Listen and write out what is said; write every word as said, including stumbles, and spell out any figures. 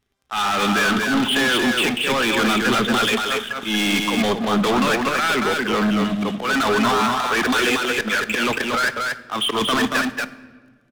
a donde dan un, un chequeo adicional de las maletas, y como cuando uno declara algo, lo, lo, lo ponen a uno a abrir maletas y mirar qué es lo que lo trae absolutamente